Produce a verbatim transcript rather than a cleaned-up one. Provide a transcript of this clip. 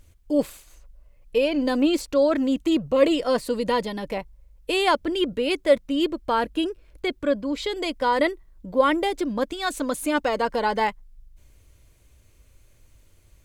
उफ्फ, एह् नमीं स्टोर नीति बड़ी असुविधाजनक ऐ। एह् अपनी बेतरतीब पार्किंग ते प्रदूशन दे कारण गुआंढै च मतियां समस्यां पैदा करा दा ऐ।